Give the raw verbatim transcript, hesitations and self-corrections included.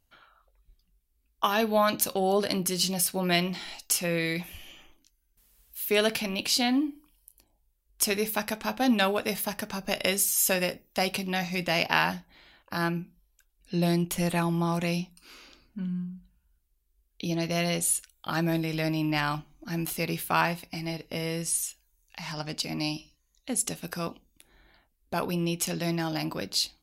I want all Indigenous women to feel a connection to their whakapapa, know what their whakapapa is so that they can know who they are, um, learn te reo Māori. Mm. You know, that is, I'm only learning now. I'm thirty-five and it is a hell of a journey. It's difficult, but we need to learn our language.